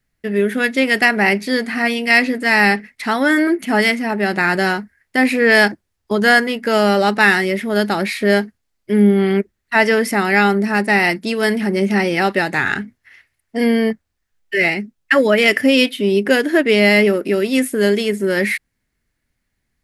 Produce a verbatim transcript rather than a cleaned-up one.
就比如说这个蛋白质，它应该是在常温条件下表达的，但是我的那个老板也是我的导师，嗯，他就想让它在低温条件下也要表达，嗯，对，那我也可以举一个特别有有意思的例子。